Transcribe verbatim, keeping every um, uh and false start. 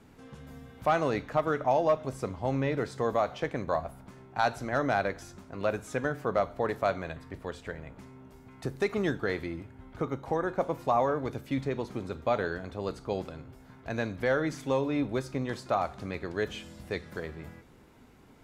Finally, cover it all up with some homemade or store-bought chicken broth, add some aromatics, and let it simmer for about forty-five minutes before straining. To thicken your gravy, cook a quarter cup of flour with a few tablespoons of butter until it's golden, and then very slowly whisk in your stock to make a rich, thick gravy.